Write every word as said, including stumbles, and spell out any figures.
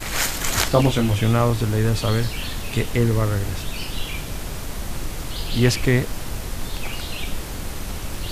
Estamos emocionados de la idea de saber que Él va a regresar. Y es que